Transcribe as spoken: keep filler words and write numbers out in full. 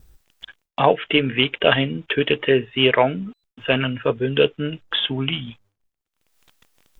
Auf dem Weg dahin tötete Se Rong seinen Verbündeten Xu Li.